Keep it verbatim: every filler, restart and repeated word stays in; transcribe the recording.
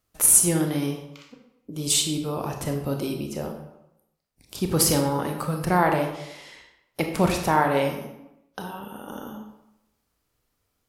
azione di cibo a tempo debito che possiamo incontrare e portare uh,